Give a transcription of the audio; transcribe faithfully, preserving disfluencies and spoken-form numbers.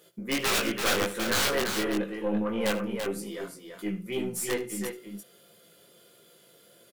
vide la vittoria finale del Omonia Nicosia, che vinse il